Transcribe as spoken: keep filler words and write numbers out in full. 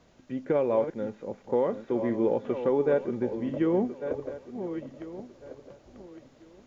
speaker loudness, of course, so we will also show that in this video.